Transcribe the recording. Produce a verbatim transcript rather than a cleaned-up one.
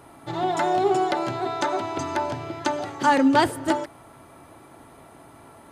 हर मस्त